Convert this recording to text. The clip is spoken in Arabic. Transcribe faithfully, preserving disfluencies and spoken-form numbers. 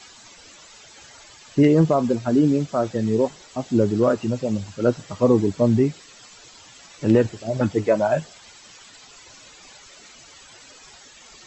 في ينفع عبد الحليم ينفع كان يروح حفلة دلوقتي مثلا من حفلات التخرج والفان دي اللي هي بتتعمل في الجامعات؟